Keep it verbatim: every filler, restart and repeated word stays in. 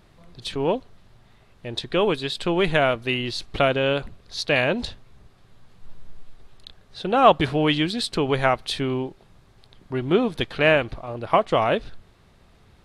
the tool. And to go with this tool, we have this platter stand. So now, before we use this tool, we have to remove the clamp on the hard drive.